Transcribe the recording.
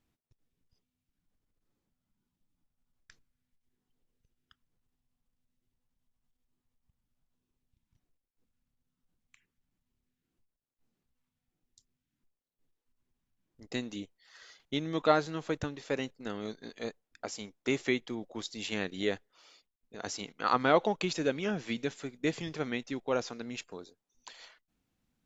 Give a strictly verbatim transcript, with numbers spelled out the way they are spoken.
Entendi. E no meu caso não foi tão diferente, não. Eu, eu- assim, ter feito o curso de engenharia, assim, a maior conquista da minha vida foi definitivamente o coração da minha esposa.